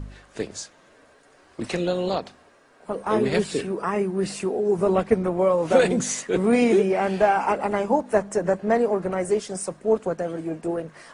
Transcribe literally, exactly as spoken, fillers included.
things. We can learn a lot. Well, I wish you, I wish you all the luck in the world. Thanks. I mean, really, and uh, and I hope that uh, that many organizations support whatever you're doing.